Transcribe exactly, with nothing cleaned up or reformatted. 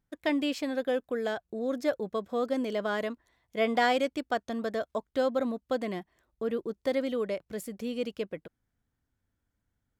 കണ്ടീഷണറുകൾക്കുള്ള ഊർജ്ജ ഉപഭോഗ നിലവാരം രണ്ടായിരത്തിപത്തൊൻപത് ഒക്ടോബർ മുപ്പതിന് ഒരു ഉത്തരവിലൂടെ പ്രസിദ്ധീകരിക്കപ്പെട്ടു.